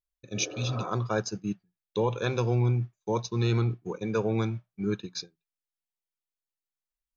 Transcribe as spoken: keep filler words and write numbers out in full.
entsprechende Anreize bieten, dort Änderungen vorzunehmen, wo Änderungen nötig sind.